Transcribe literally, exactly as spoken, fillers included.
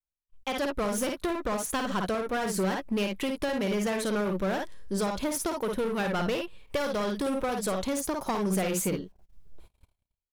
এটা প্ৰজেক্টৰ প্ৰস্তাৱ হাতৰ পৰা যোৱাত নেতৃত্বই মেনেজাৰজনৰ ওপৰত যথেষ্ট কঠোৰ হোৱাৰ বাবে তেওঁ দলটোৰ ওপৰত যথেষ্ট খং জাৰিছিল।